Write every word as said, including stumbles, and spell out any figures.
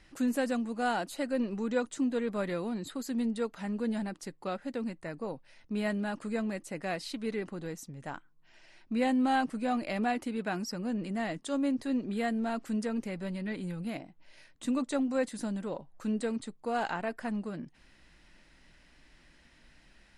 군사정부가 최근 무력 충돌을 벌여온 소수민족 반군연합 측과 회동했다고 미얀마 국영매체가 십일 일 보도했습니다. 미얀마 국영 엠알티비 방송은 이날 쪼민툰 미얀마 군정 대변인을 인용해 중국 정부의 주선으로 군정 측과 아라칸군,